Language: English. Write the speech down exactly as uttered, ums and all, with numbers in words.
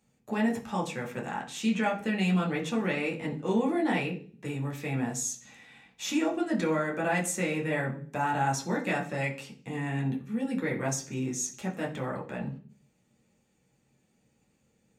Gwyneth Paltrow for that. She dropped their name on Rachel Ray, and overnight, they were famous. She opened the door, but I'd say their badass work ethic and really great recipes kept that door open.